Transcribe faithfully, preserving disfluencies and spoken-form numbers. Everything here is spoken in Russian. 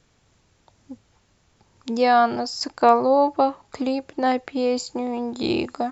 диана соколова клип на песню индиго